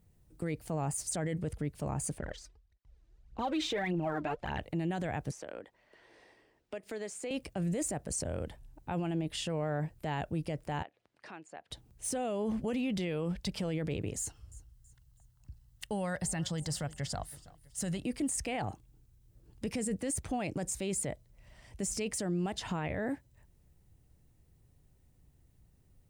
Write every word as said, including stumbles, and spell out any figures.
Greek philosophy, started with Greek philosophers. I'll be sharing more about that in another episode. But for the sake of this episode, I want to make sure that we get that concept. So what do you do to kill your babies? Or essentially disrupt yourself so that you can scale? Because at this point, let's face it, the stakes are much higher